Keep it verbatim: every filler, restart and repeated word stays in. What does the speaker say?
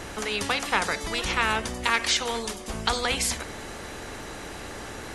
On the white fabric, we have actual a lace